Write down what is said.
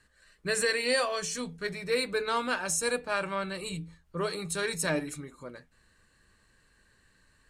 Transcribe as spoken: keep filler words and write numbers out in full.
نظریه آشوب پدیده‌ای به نام اثر پروانه‌ای رو اینطوری تعریف میکنه: